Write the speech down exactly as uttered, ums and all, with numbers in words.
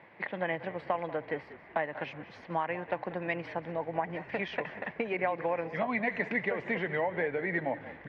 Iskreno da ne treba stalno da te, ajde da kažem, smaraju, tako da meni sad mnogo manje pišu, jer ja odgovoram sam. Imamo i neke slike, evo stiže mi ovde da vidimo.